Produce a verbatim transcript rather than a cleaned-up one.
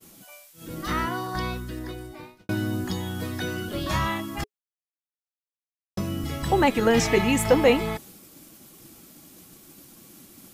O McLanche Feliz também.